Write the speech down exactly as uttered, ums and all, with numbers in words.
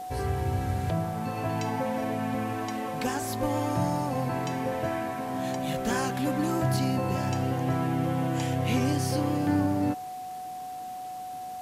Господь, я так люблю Тебя, Иисус.